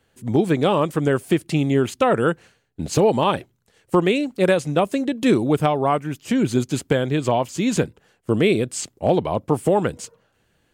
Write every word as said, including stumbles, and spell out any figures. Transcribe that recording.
moving on from their fifteen-year starter, and so am I. For me, it has nothing to do with how Rodgers chooses to spend his offseason. For me, it's all about performance.